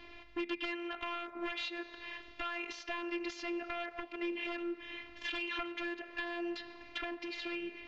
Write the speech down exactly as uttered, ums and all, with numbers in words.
We begin our worship by standing to sing our opening hymn, three hundred twenty-three.